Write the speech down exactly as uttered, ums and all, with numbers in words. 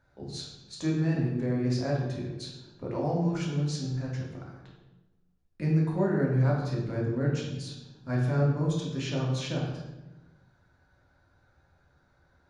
stood men in various attitudes, but all motionless and petrified. In the quarter inhabited by the merchants, I found most of the shops shut.